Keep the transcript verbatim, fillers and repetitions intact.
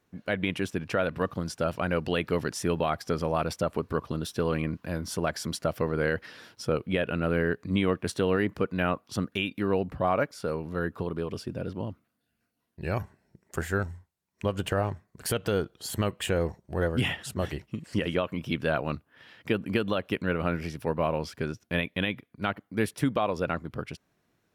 I'd be interested to try the Brooklyn stuff. I know Blake over at Sealbox does a lot of stuff with Brooklyn Distilling and, and selects some stuff over there. So yet another New York distillery putting out some eight-year-old products. So very cool to be able to see that as well. Yeah, for sure. Love to try them. Except the smoke show, whatever. Yeah. Smoky. Yeah, y'all can keep that one. Good good luck getting rid of one hundred sixty-four bottles because it ain't, it ain't not, there's two bottles that aren't going to be purchased.